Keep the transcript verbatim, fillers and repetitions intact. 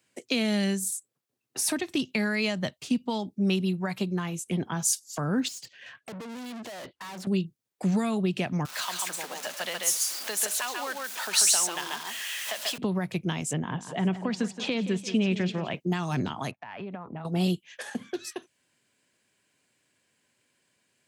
is sort of the area that people maybe recognize in us first. I believe that as we grow, we get more comfortable with it, but it's this, this outward persona that people recognize in us. And of course, as kids, as teenagers, we're like, no, I'm not like that. You don't know me.